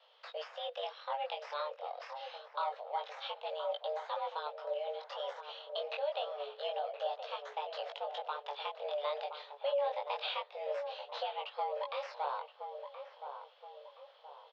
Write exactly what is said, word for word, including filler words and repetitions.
We see the horrid examples of what is happening in some of our communities, including, you know, the attacks that you've talked about that happen in London. We know that that happens here at home as well.